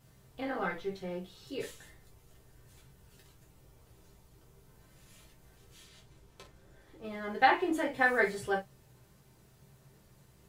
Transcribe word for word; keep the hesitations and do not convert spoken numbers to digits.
and a larger tag here. And on the back inside cover, I just left